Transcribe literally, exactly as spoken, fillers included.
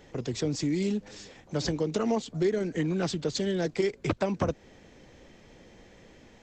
Protección Civil. Nos encontramos, Vero, en una situación en la que están partiendo